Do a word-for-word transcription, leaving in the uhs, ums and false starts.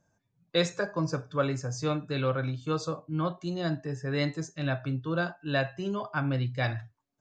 Esta conceptualización de lo religioso no tiene antecedentes en la pintura latinoamericana.